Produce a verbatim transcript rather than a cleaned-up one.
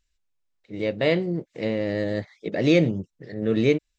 اليابان آه يبقى الين، انه الين